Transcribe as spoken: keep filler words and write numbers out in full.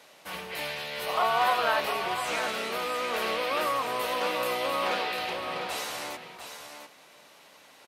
All I need is you.